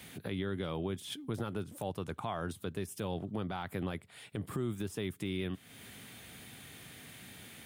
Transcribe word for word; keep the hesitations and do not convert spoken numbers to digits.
a year ago, which was not the fault of the cars, but they still went back and like improved the safety and